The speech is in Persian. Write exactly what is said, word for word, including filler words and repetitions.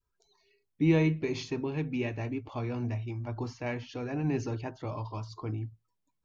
بیایید به اشتباه بیادبی پایان دهیم و گسترش دادن نزاکت را آغاز کنیم.